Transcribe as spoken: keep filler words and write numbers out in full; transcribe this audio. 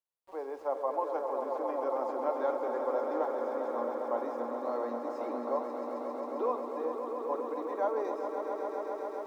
de esa famosa exposición internacional de arte decorativa que se hizo en París en mil novecientos veinticinco, donde por primera vez